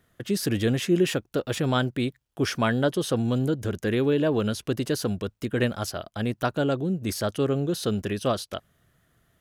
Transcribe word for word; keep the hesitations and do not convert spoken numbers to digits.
ताची सृजनशील शक्त अशें मानपी कुश्मांडाचो संबंद धर्तरेवयल्या वनस्पतीच्या संपत्तीकडेन आसा आनी ताका लागून दिसाचो रंग संत्रेचो आसता.